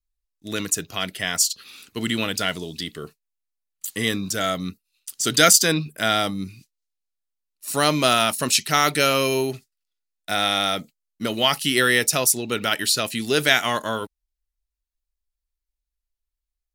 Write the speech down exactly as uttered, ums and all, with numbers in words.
limited podcast, but we do want to dive a little deeper. And um, so Dustin, um, from uh, from Chicago, uh, Milwaukee area, tell us a little bit about yourself. You live at our, our